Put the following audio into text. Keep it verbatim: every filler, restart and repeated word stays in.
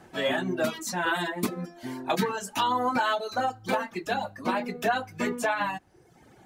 The end of time. I was all out of luck, like a duck, like a duck that died.